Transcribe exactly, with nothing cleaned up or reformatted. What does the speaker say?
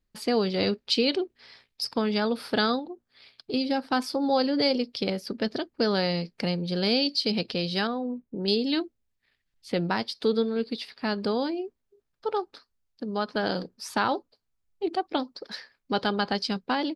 ser hoje. Aí eu tiro, descongelo o frango e já faço o molho dele, que é super tranquilo. É creme de leite, requeijão, milho. Você bate tudo no liquidificador e pronto. Você bota sal e tá pronto. Bota uma batatinha palha.